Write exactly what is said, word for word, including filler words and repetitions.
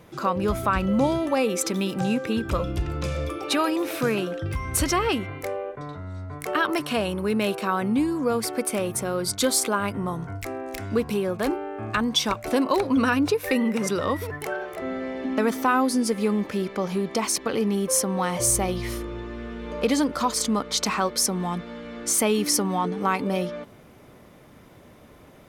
dot com you'll find more ways to meet new people. Join free today. At McCain, we make our new roast potatoes just like Mum. We peel them and chop them. Oh, mind your fingers, love. There are thousands of young people who desperately need somewhere safe. It doesn't cost much to help someone, save someone like me.